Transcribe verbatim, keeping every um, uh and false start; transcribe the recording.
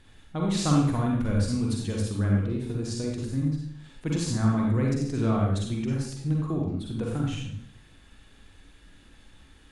I wish some kind person would suggest a remedy for this state of things, for just now my greatest desire is to be dressed in accordance with the fashion.